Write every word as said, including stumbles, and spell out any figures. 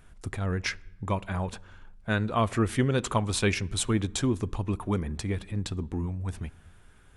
The carriage got out, and after a few minutes' conversation persuaded two of the public women to get into the brougham with me.